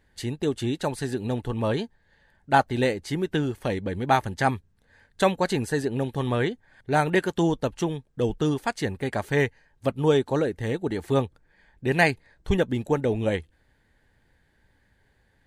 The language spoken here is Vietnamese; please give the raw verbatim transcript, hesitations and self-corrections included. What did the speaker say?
chín tiêu chí trong xây dựng nông thôn mới, đạt tỷ lệ chín mươi tư phẩy bảy mươi ba phần trăm. Trong quá trình xây dựng nông thôn mới, làng Đê Cơ Tu tập trung đầu tư phát triển cây cà phê, vật nuôi có lợi thế của địa phương. Đến nay, thu nhập bình quân đầu người